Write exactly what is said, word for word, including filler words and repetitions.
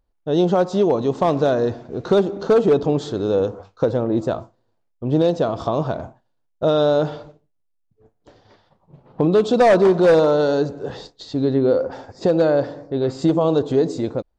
那印刷机我就放在科科学通识的课程里讲。我们今天讲航海。呃，我们都知道这个这个这个现在这个西方的崛起，可